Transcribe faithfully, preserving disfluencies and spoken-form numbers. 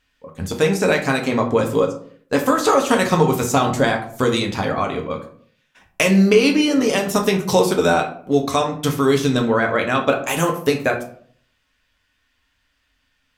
book. And so things that I kind of came up with was, at first I was trying to come up with a soundtrack for the entire audiobook. And maybe in the end, something closer to that will come to fruition than we're at right now. But I don't think that's,